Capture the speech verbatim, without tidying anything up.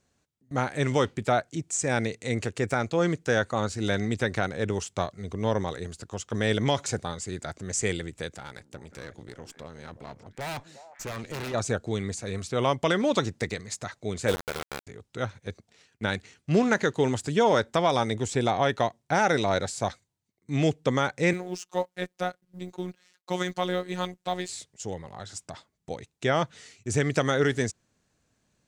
mä en voi pitää itseäni enkä ketään toimittajakaan silleen mitenkään edusta niin kuin normaali ihmistä, koska meille maksetaan siitä, että me selvitetään, että miten joku virus toimii ja bla bla bla. Se on eri asia kuin missä ihmiset, joilla on paljon muutakin tekemistä kuin selvitellä juttuja. Et näin. Mun näkökulmasta joo, että tavallaan niin kuin sillä aika äärilaidassa, mutta mä en usko, että niin kuin kovin paljon ihan tavis suomalaisesta poikkeaa. Ja se, mitä mä yritin